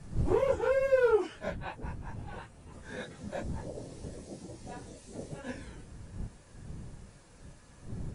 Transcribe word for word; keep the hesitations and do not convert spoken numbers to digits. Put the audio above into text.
Woohoo!